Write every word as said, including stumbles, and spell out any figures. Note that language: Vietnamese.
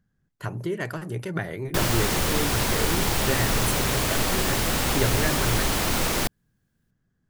Thậm chí là có những cái bạn đồng nghiệp của tôi mà kiểu làm xong rồi cảm thấy là nhận ra mình